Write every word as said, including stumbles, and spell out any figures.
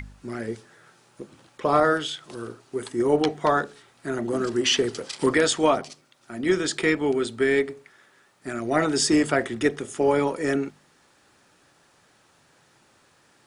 my pliers or with the oval part, and I'm going to reshape it. Well, guess what? I knew this cable was big, and I wanted to see if I could get the foil in.